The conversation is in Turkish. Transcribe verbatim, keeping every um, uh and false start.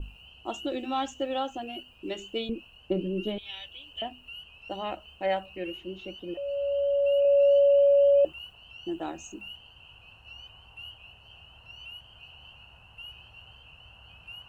Aslında üniversite biraz hani mesleğin edineceğin yer değil de daha hayat görüşünü şekillendirir. Ne dersin?